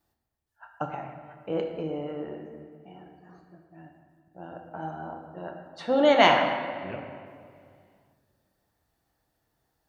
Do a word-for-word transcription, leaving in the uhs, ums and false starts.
Okay, it is, uh, uh, tune in out. Yep.